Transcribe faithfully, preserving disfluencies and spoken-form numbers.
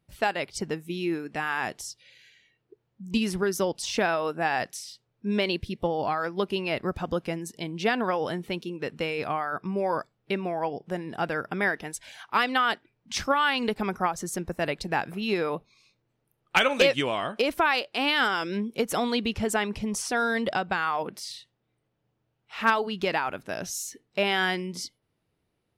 sympathetic to the view that these results show that many people are looking at Republicans in general and thinking that they are more immoral than other Americans. I'm not trying to come across as sympathetic to that view. I don't think if, you are. If I am, it's only because I'm concerned about how we get out of this. And